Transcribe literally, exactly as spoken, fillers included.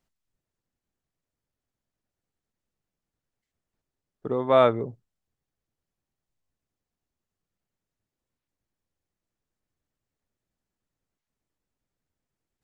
Provável.